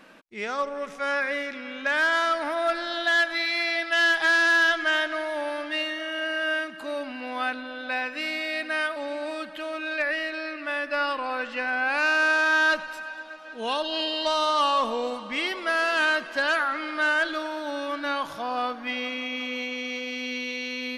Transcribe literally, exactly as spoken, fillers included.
يرفع الله الذين آمنوا منكم والذين أوتوا العلم درجات والله بما تعملون خبير.